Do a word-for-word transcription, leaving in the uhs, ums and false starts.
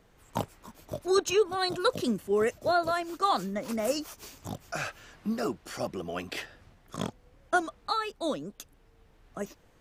Would you mind looking for it while I'm gone, Nene? Uh, no problem, Oink. Um, I Oink. I